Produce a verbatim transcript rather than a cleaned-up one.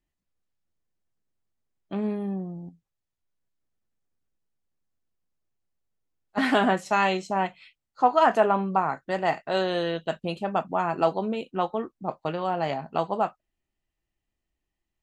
อืมอ่าใช่ใช่เขาก็อาจจะลำบากด้วยแหละเออแต่เพียงแค่แบบว่าเราก็ไม่เราก็แบบเขาเรียกว่าอะไรอ่ะเราก็แบบ